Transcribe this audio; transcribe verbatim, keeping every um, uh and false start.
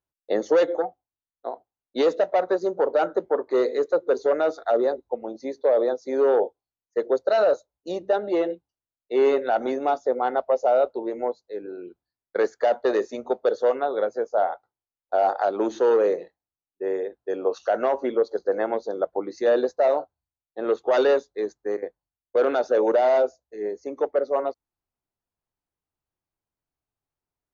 en sueco, ¿no? Y esta parte es importante porque estas personas habían, como insisto, habían sido secuestradas. Y también en la misma semana pasada tuvimos el rescate de cinco personas gracias a, a, al uso de, de, de los canófilos que tenemos en la Policía del Estado, en los cuales este, fueron aseguradas eh, cinco personas